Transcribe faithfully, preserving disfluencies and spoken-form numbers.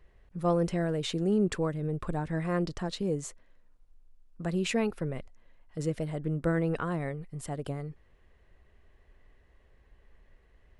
Involuntarily she leaned toward him and put out her hand to touch his, but he shrank from it, as if it had been burning iron, and said again,